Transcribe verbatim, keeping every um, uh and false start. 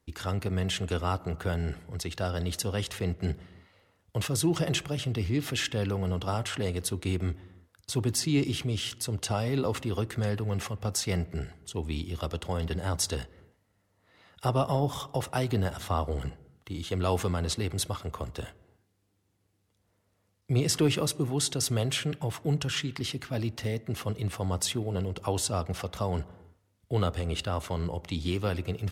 wie kranke Menschen geraten können und sich darin nicht zurechtfinden, und versuche entsprechende Hilfestellungen und Ratschläge zu geben, so beziehe ich mich zum Teil auf die Rückmeldungen von Patienten sowie ihrer betreuenden Ärzte, aber auch auf eigene Erfahrungen, die ich im Laufe meines Lebens machen konnte. Mir ist durchaus bewusst, dass Menschen auf unterschiedliche Qualitäten von Informationen und Aussagen vertrauen, unabhängig davon, ob die jeweiligen